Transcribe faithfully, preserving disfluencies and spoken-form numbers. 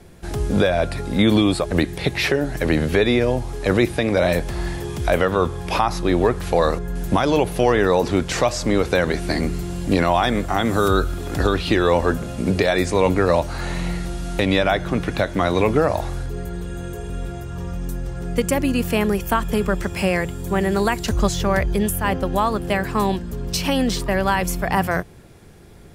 that you lose every picture, every video, everything that I, I've ever possibly worked for. My little four-year-old who trusts me with everything, you know, I'm, I'm her, her hero, her daddy's little girl, and yet I couldn't protect my little girl. The Deputy family thought they were prepared when an electrical short inside the wall of their home changed their lives forever.